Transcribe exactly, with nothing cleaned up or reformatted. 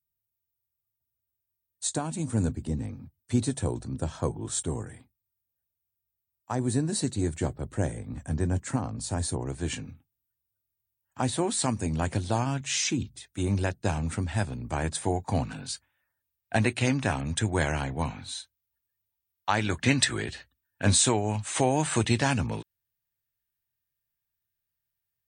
Starting from the beginning, Peter told them the whole story. I was in the city of Joppa praying, and in a trance I saw a vision. I saw something like a large sheet being let down from heaven by its four corners, and it came down to where I was. I looked into it and saw four-footed animals.